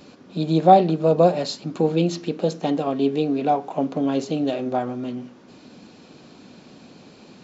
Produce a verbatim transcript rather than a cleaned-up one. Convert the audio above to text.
he defined liveable as improving people's standard of living without compromising the environment